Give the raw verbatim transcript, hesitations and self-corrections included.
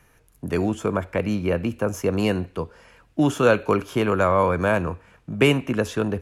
de uso de mascarilla, distanciamiento, uso de alcohol gel o lavado de manos, ventilación de